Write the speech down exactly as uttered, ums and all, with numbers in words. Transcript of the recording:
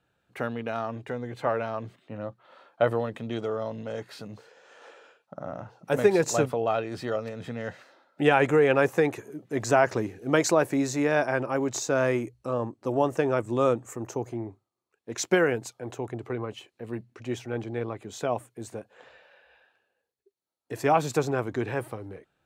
turn me down, turn the guitar down. You know, everyone can do their own mix, and uh, it I makes think it's life a, a lot easier on the engineer. Yeah, I agree, and I think exactly it makes life easier. And I would say um, the one thing I've learned from talking experience and talking to pretty much every producer and engineer like yourself is that if the artist doesn't have a good headphone mix,